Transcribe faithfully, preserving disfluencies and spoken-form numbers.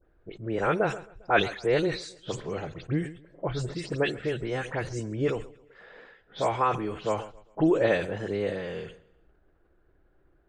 Miranda, Alex Telles, som får have debut, og så den sidste mand i filmen, det er Casimiro. Så har vi jo så, uh, hvad hedder det,